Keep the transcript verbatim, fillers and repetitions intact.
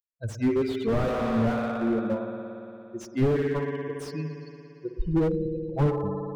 As he was driving rapidly along, his ear caught the peal of corn